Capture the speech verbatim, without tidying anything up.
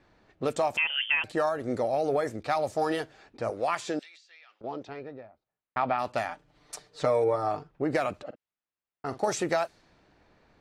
Lift off in the backyard. You can go all the way from California to Washington, D C on one tank of gas. How about that? So uh, we've got a, of course, you've got